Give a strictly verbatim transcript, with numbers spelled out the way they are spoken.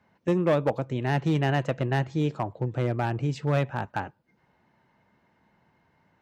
ซึ่งโดยปกติหน้าที่นั้นอาจจะเป็นหน้าที่ของคุณพยาบาลที่ช่วยผ่าตัด